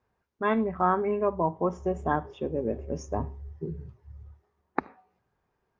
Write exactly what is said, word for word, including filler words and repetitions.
من میخواهم این را با پست ثبت شده بفرستم.